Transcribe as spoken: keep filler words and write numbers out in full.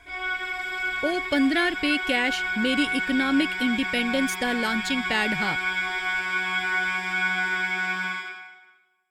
ओह् पंदरां रपेऽ कैश मेरी इकनामिक इंडिपैंडेंस दा लांचिंग पैड हा।